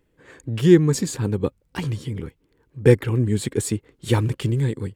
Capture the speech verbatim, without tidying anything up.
Game ꯑꯁꯤ ꯁꯥꯟꯅꯕ ꯑꯩꯅ ꯌꯦꯡꯂꯣꯏ꯫ ꯕꯦꯛꯒ꯭ꯔꯥꯎꯟ ꯃ꯭ꯌꯨꯖꯤꯛ ꯑꯁꯤ ꯌꯥꯝꯅ ꯀꯤꯅꯤꯡꯉꯥꯏ ꯑꯣꯏ꯫